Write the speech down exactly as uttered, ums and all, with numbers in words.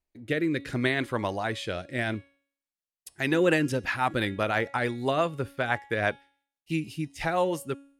getting the command from Elisha. And I know what ends up happening, but I, I love the fact that he he tells the